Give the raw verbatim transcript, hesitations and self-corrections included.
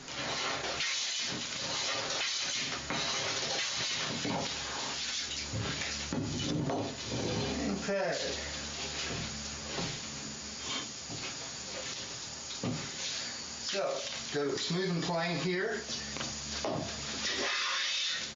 Okay. So, go to smooth and plain here.